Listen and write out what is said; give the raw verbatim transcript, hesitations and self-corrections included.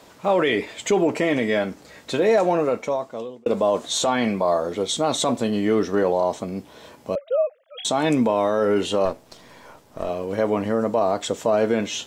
Howdy, it's Tubal Cain again. Today I wanted to talk a little bit about sine bars. It's not something you use real often, but sine bar is, uh, uh, we have one here in a box, a five inch